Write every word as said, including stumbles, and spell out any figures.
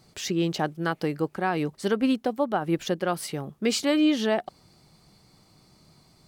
przyjęcia do NATO jego kraju, zrobili to w obawie przed Rosją. Myśleli, że